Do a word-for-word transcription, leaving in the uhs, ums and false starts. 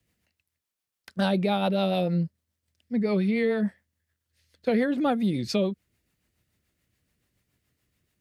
I got, um let me go here. So here's my view. So